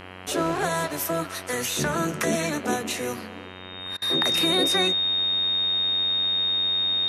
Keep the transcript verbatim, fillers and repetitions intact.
So high before, there's something about you I can't take.